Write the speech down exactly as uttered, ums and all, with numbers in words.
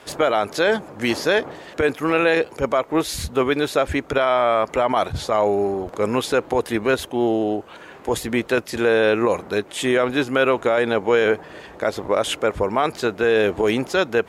speranțe, vise. Pentru unele pe parcurs dovedit să fi prea, prea mari sau că nu se potrivesc cu posibilitățile lor. Deci am zis mereu că ai nevoie, ca să faci performanțe, de voință, de